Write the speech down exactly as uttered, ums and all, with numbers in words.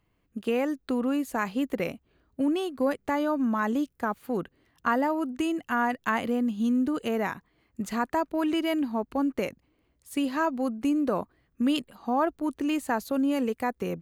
ᱜᱮᱞ ᱛᱩᱨᱩᱭ ᱥᱟᱹᱦᱤᱛ ᱨᱮ ᱩᱱᱤ ᱜᱚᱡ ᱛᱟᱭᱚᱢ ᱢᱟᱞᱤᱠ ᱠᱟᱯᱷᱩᱨ, ᱟᱞᱟᱩᱫᱫᱤᱱ ᱟᱨ ᱟᱡᱨᱮᱱ ᱦᱤᱱᱫᱩ ᱮᱨᱟ ᱡᱷᱟᱛᱟᱯᱚᱞᱞᱤ ᱨᱮᱱ ᱦᱚᱯᱚᱱᱛᱮᱫ ᱥᱤᱦᱟᱵᱩᱫᱫᱤᱱ ᱫᱚ ᱢᱤᱫ ᱦᱚᱲ ᱯᱩᱛᱞᱤ ᱥᱟᱥᱚᱱᱤᱭᱟᱹ ᱞᱮᱠᱟᱛᱮ